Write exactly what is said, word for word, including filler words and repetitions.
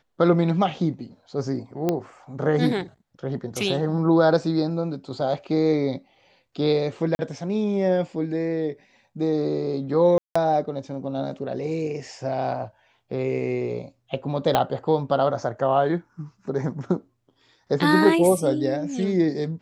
Palomino es más hippie, eso sí, uff, re Ujú, hippie, re hippie. Entonces es sí. un lugar así bien donde tú sabes que, que full de artesanía, full de, de yoga, conexión con la naturaleza. eh, hay como terapias con, para abrazar caballos, por ejemplo. Ese tipo de Ay, cosas, ya. Sí, sí. es,